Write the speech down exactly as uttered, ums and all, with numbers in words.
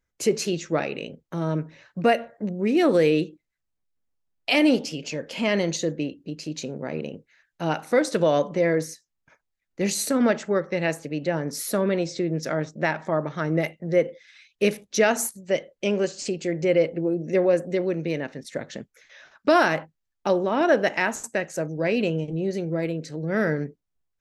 to teach writing. Um, but really, any teacher can and should be, be teaching writing. Uh, first of all, there's there's so much work that has to be done. So many students are that far behind that that if just the English teacher did it, there was there wouldn't be enough instruction. But a lot of the aspects of writing and using writing to learn